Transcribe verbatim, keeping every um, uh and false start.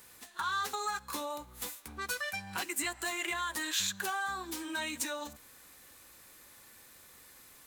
облаков, а где-то рядышком найдет